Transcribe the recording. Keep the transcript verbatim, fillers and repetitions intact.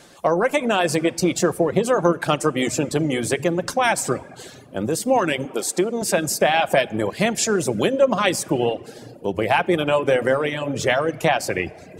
are recognizing a teacher for his or her contribution to music in the classroom. And this morning, the students and staff at New Hampshire's Windham High School will be happy to know their very own Jared Cassidy